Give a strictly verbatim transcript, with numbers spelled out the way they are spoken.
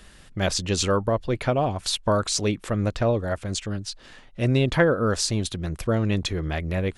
Messages are abruptly cut off, sparks leap from the telegraph instruments, and the entire Earth seems to have been thrown into a magnetic